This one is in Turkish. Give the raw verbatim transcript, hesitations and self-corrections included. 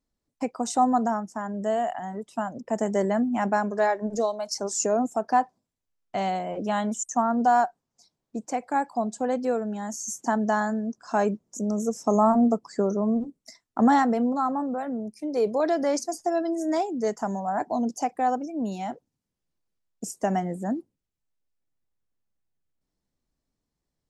Pek hoş olmadı hanımefendi. Ee, lütfen dikkat edelim. Yani ben burada yardımcı olmaya çalışıyorum. Fakat e, yani şu anda bir tekrar kontrol ediyorum. Yani sistemden kaydınızı falan bakıyorum. Ama yani benim bunu almam böyle mümkün değil. Bu arada değişme sebebiniz neydi tam olarak? Onu bir tekrar alabilir miyim? İstemenizin.